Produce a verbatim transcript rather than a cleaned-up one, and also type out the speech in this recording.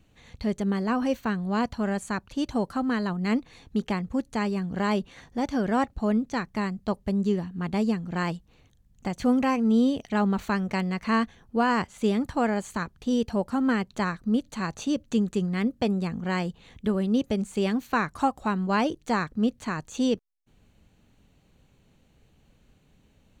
เธอจะมาเล่าให้ฟังว่าโทรศัพท์ที่โทรเข้ามาเหล่านั้นมีการพูดจาอย่างไรและเธอรอดพ้นจากการตกเป็นเหยื่อมาได้อย่างไรแต่ช่วงแรกนี้เรามาฟังกันนะคะว่าเสียงโทรศัพท์ที่โทรเข้ามาจากมิจฉาชีพจริงๆนั้นเป็นอย่างไรโดยนี่เป็นเสียงฝากข้อความไว้จากมิจฉาชีพ